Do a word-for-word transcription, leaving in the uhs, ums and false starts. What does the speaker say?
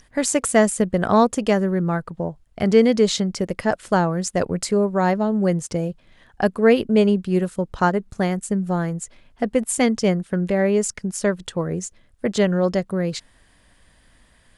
Her success had been altogether remarkable, and in addition to the cut flowers that were to arrive on Wednesday, a great many beautiful potted plants and vines had been sent in from various conservatories for general decoration.